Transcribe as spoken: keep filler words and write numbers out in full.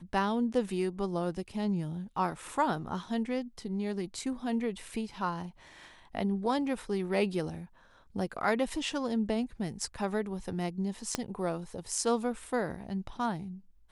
bound the view below the canyon are from a hundred to nearly two hundred feet high and wonderfully regular, like artificial embankments covered with a magnificent growth of silver fir and pine.